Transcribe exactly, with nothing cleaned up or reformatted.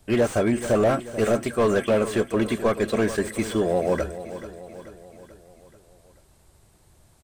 Gira zabiltzala, erratiko deklarazio politikoak etorri zaizkizu gogora.